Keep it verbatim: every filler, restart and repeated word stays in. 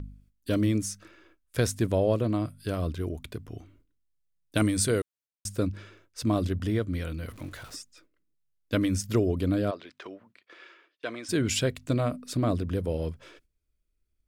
Jag minns festivalerna jag aldrig åkte på. Jag minns ögonkasten som aldrig blev mer än ögonkast. Jag minns drogerna jag aldrig tog. Jag minns ursäkterna som aldrig blev av.